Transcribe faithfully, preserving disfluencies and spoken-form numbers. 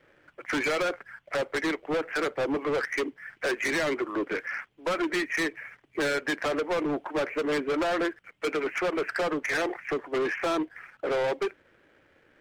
تجارت بدل قوات سره تعمل وقتیم جریان درلوده. بعد دیگه د طالبان حکومت لمنځه لاړ په دغه څوارلس کالو کې هم ترکمنستان روابط